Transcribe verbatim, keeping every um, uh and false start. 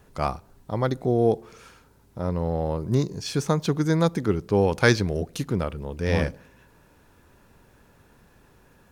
があまりこうあのに出産直前になってくると胎児も大きくなるので、はい、